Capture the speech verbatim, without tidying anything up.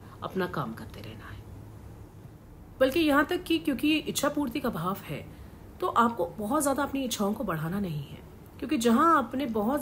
अपना काम करते रहना है। बल्कि यहाँ तक कि क्योंकि ये इच्छा पूर्ति का भाव है तो आपको बहुत ज़्यादा अपनी इच्छाओं को बढ़ाना नहीं है, क्योंकि जहाँ आपने बहुत